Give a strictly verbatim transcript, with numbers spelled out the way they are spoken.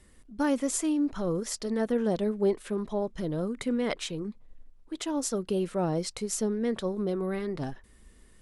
By the same post, another letter went from Paul Penno to Matching, which also gave rise to some mental memoranda.